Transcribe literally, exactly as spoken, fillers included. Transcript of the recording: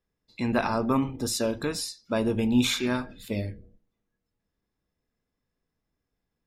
in the album "The Circus" by the Venetia Fair.